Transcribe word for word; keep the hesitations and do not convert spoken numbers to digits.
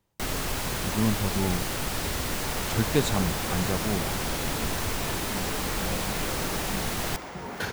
물론 저도 절대 잠 안 자고